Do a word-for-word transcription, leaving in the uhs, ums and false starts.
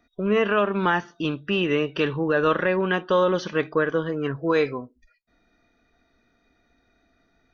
Un error más impide que el jugador reúna todos los recuerdos en el juego.